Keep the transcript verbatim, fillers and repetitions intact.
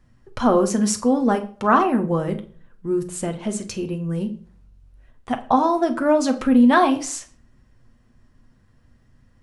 Suppose in a school like Briarwood, Ruth said hesitatingly, that all the girls are pretty nice,